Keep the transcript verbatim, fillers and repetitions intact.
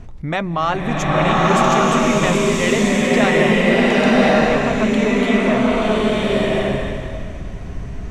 ਮੈਂ ਮਾਲ ਵਿੱਚ ਬਣੀ ਉਸ ਚਿਮਚੀ ਦੀ ਮੈਸ ਦੇ ਨੇੜੇ ਨਹੀਂ ਜਾ ਰਿਹਾ।